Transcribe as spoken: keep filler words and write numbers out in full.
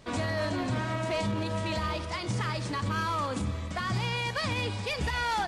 Fährt mich vielleicht ein Scheich nach Haus, da lebe ich in Saus.